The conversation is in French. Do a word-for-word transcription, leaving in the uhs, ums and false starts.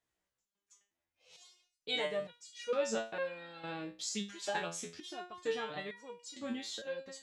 Et la dernière petite chose, euh, c'est plus, alors c'est plus euh, partager avec vous un petit bonus, euh, parce que